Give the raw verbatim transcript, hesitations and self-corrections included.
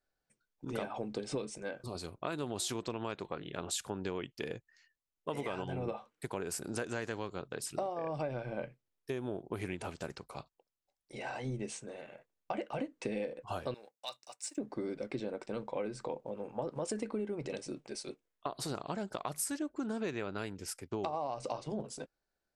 いや、本当にそうですね。そうですよ。ああいうのも仕事の前とかにあの仕込んでおいて、まあ、僕はあの、結構あれですね、在宅ワークだったりするので、ああ、はいはいはい。で、もうお昼に食べたりとか。いや、いいですね。あれ、あれって、はい。あの、あ、圧力だけじゃなくて、なんかあれですか、あの、ま、混ぜてくれるみたいなやつです。あ、そうですね。あれなんか圧力鍋ではないんですけど、ああ、あ、そうなんですね。